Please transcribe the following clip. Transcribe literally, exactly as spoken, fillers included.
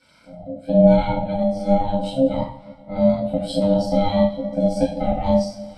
Filmler, evet, hemşire, Türk sineması, Türk dili sektörü biraz